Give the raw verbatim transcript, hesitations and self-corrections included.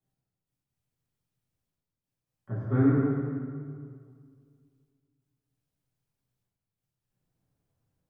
اسبانيا.